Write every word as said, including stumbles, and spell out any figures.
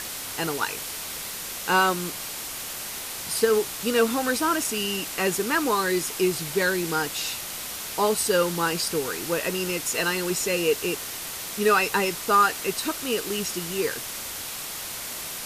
and a life. Um, so, you know, Homer's Odyssey as a memoirs is very much also my story. What I mean, it's, and I always say it, it, you know, I, I had thought, it took me at least a year